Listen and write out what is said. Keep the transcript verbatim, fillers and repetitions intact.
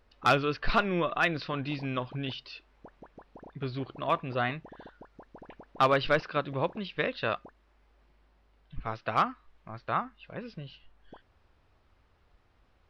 Also es kann nur eines von diesen noch nicht besuchten Orten sein. Aber ich weiß gerade überhaupt nicht welcher. War es da? War es da? Ich weiß es nicht.